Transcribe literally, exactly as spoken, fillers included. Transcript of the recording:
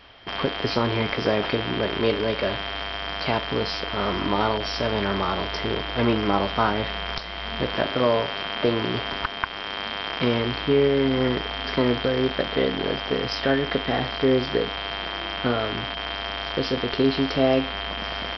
put this on here because I've given, like, made it like a capless um, Model seven or Model two. I mean Model five with that little thingy. And here it's kind of blurry, but there was the starter capacitors, the um, specification tag,